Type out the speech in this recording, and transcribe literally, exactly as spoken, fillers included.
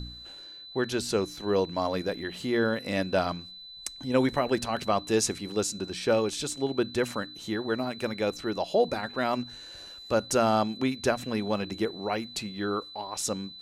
We're just so thrilled, Molly, that you're here. And, um, you know, we probably talked about this if you've listened to the show. It's just a little bit different here. We're not going to go through the whole background, but um, we definitely wanted to get right to your awesome